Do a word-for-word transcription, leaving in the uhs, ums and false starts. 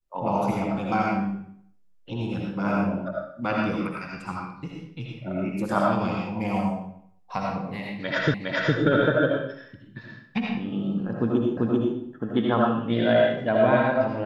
ลองขยับไปบ้านไอ้นี่กันบ้านบ้านเดี่ยวมันอาจจะทำเอ๊ะเอ๊ะหรือจะทำไม่ไหวเพราะแมวพังหมดแน่แมวแมวอืมคุณกินคุณกินคุณกินทำมีอะไรอย่างว่างก็ทำอะไร